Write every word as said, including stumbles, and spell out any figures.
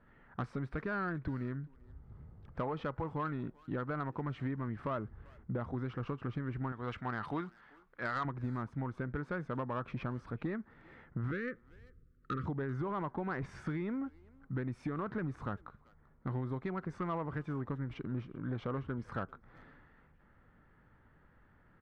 אז אתה מסתכל על הנתונים, אתה רואה שהפועל חולון היא ירדה למקום השביעי במפעל באחוזי שלשות שלושים ושמונה נקודה שמונה אחוז, הערה מקדימה, small sample size, סבבה, רק שישה משחקים, ואנחנו באזור המקום ה-עשרים בניסיונות למשחק. אנחנו זורקים רק עשרים וארבע וחצי זריקות לשלוש למשחק.